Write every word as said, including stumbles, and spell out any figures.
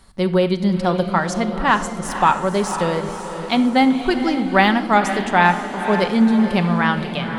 They waited until the cars had passed the spot where they stood, and then quickly ran across the track before the engine came around again.